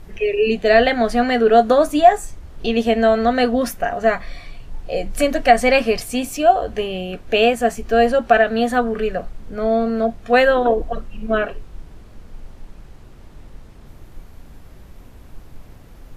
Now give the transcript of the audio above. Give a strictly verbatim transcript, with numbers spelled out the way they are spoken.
Que literal la emoción me duró dos días y dije, no, no me gusta. O sea, eh, siento que hacer ejercicio de pesas y todo eso para mí es aburrido. No, no puedo continuar.